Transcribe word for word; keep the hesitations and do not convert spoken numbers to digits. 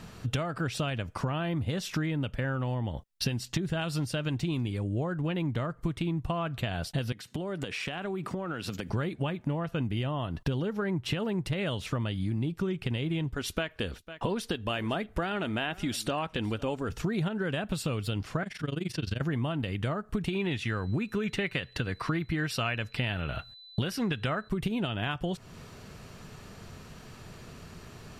The darker side of crime, history, and the paranormal. Since two thousand seventeen, the award-winning Dark Poutine podcast has explored the shadowy corners of the Great White North and beyond, delivering chilling tales from a uniquely Canadian perspective. Hosted by Mike Brown and Matthew Stockton with over three hundred episodes and fresh releases every Monday, Dark Poutine is your weekly ticket to the creepier side of Canada. Listen to Dark Poutine on Apple,